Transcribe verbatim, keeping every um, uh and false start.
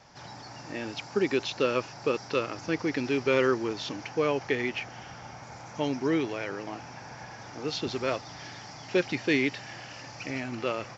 and it's pretty good stuff, but uh, I think we can do better with some twelve gauge homebrew ladder line. Now, this is about fifty feet, and uh,